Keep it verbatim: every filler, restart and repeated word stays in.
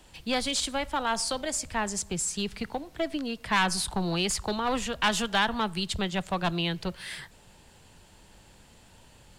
E a gente vai falar sobre esse caso específico e como prevenir casos como esse, como ajudar uma vítima de afogamento